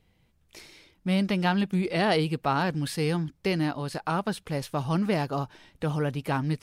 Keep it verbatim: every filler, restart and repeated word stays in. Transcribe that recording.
Men den gamle by er ikke bare et museum. Den er også arbejdsplads for håndværkere, der holder de gamle